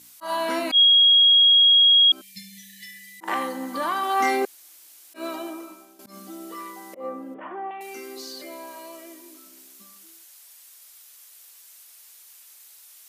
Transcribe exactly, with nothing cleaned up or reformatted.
I, and I feel impatient.